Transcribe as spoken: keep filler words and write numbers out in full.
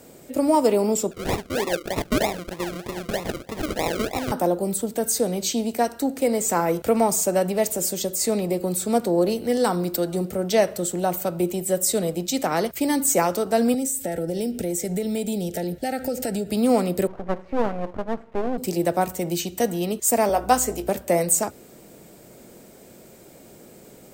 promuovere un uso più sicuro e trasparente dell'intelligenza artificiale è nata la consultazione civica Tu che ne sai, promossa da diverse associazioni dei consumatori nell'ambito di un progetto sull'alfabetizzazione digitale finanziato dal Ministero delle Imprese e del Made in Italy. La raccolta di opinioni, preoccupazioni e proposte utili da parte dei cittadini sarà la base di partenza